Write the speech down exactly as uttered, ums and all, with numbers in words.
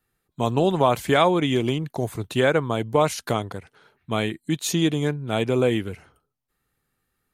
Manon waard fjouwer jier lyn konfrontearre mei boarstkanker mei útsiedingen nei de lever.